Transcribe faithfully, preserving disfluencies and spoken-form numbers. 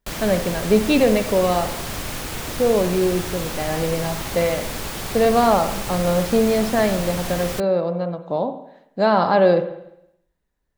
なんだっけな、できる猫は超憂鬱みたいなアニメがあって、それは、あの、新入社員で働く女の子がある